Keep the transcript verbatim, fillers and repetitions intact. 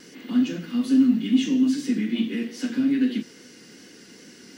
Ancak havzanın geniş olması sebebiyle Sakarya'daki